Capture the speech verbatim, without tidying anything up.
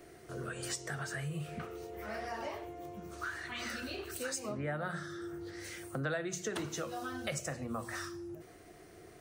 Pablo, ahí estabas ahí. A ver, dale. Fastidiada. Cuando la he visto he dicho, esta es mi moca.